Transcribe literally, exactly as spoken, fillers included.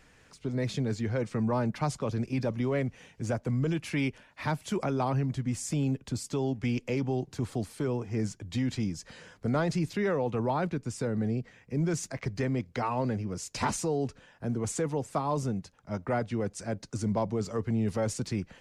Explanation, as you heard from Ryan Truscott in E W N, is that the military have to allow him to be seen to still be able to fulfill his duties. The ninety-three-year-old arrived at the ceremony in this academic gown, and he was tasseled, and there were several thousand uh, graduates at Zimbabwe's Open University.